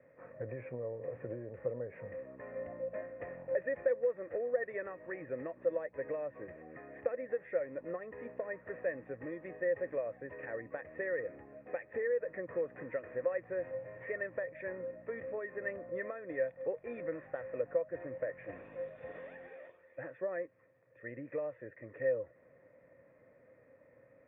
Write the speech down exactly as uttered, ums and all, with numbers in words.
additional three D information. As if there wasn't already enough reason not to like the glasses, studies have shown that ninety-five percent of movie theatre glasses carry bacteria. Bacteria that can cause conjunctivitis, skin infections, food poisoning, pneumonia, or even staphylococcus infections. That's right, three D glasses can kill.